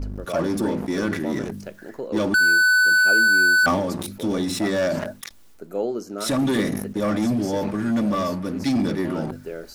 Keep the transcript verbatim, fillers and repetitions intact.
考虑做别的职业，要不然后做一些相对比较灵活、不是那么稳定的这种